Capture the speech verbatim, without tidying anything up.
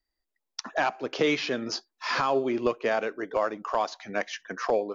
applications how we look at it regarding cross-connection control